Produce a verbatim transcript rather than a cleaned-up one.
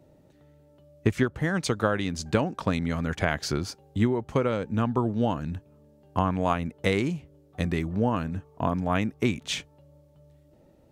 If your parents or guardians don't claim you on their taxes, you will put a number one on line A and a one on line H.